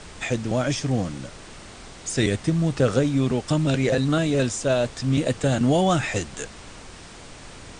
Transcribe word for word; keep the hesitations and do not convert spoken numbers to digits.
واحد وعشرون سيتم تغير قمر النايل سات مئتين وواحد.